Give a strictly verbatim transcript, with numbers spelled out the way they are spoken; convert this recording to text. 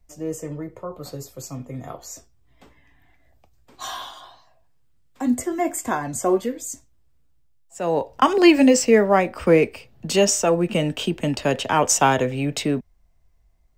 this and repurpose this for something else. Until next time, soldiers. So I'm leaving this here right quick just so we can keep in touch outside of YouTube.